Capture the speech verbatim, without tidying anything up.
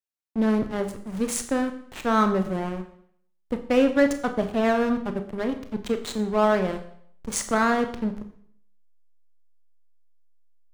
known as Visca Charmavert, the favorite of the harem of a great Egyptian warrior described in